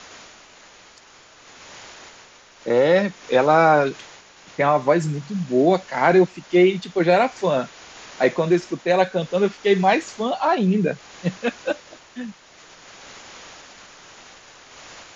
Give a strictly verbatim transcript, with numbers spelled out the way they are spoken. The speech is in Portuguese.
É, ela tem uma voz muito boa, cara. Eu fiquei, tipo, eu já era fã. Aí quando eu escutei ela cantando, eu fiquei mais fã ainda.